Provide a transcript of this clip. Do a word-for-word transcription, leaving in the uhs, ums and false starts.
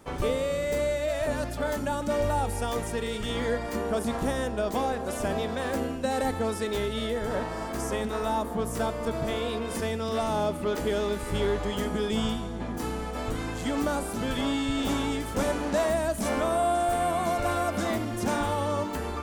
Yeah, turn down the loud sound city here, cause you can't avoid the sentiment that echoes in your ear. Saying love will stop the pain, saying love will kill the fear. Do you believe? You must believe when there's no